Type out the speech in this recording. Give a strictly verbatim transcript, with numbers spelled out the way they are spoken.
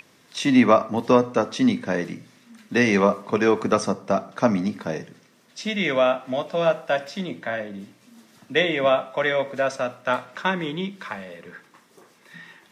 地理は元あった地に帰り、霊はこれをくださった神に帰る。地理は元あった地に帰り、霊はこれをくださった神に帰る。